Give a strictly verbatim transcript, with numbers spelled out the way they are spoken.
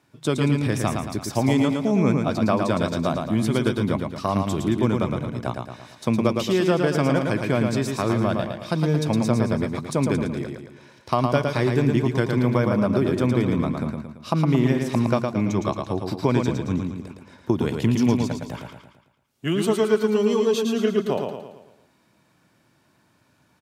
적인 배상, 즉 성인인 호응은 아직 나오지 않았지만 윤석열 대통령 다음 주 일본을 방문합니다. 정부가 피해자 배상안을 발표한 지 사흘 만에 한일 정상회담이 확정됐는데요. 다음 달 바이든 미국 대통령과의 만남도 예정되어 있는 만큼 한미일 삼각 공조가 더욱 굳건해지는 분위기입니다. 보도에 김중호 기자입니다. 윤석열 대통령이 오는 십육 일부터